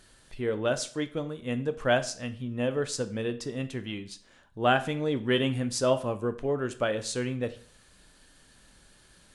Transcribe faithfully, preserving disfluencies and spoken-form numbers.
appear less frequently in the press, and he never submitted to interviews, laughingly ridding himself of reporters by asserting that